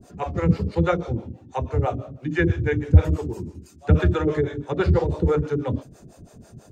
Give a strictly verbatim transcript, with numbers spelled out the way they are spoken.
আপনারা সজাগ হন, আপনারা নিজেদেরকে জাগ্রত করুন। জাতীয় জনকের আদর্শ বাস্তবায়নের জন্য